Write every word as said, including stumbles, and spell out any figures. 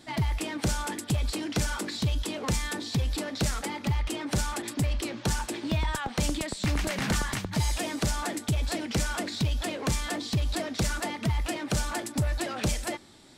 Back and front, get you drunk, shake it round, shake your jump. Back, back and front, make it pop. Yeah, I think you're stupid hot. Back and front, get you drunk, shake it round, shake your jump. Back, back and front, work your hips.